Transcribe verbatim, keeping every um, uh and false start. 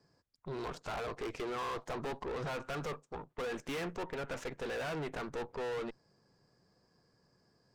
Mortal, ok, que no tampoco, o sea, tanto por el tiempo, que no te afecte la edad, ni tampoco... Ni...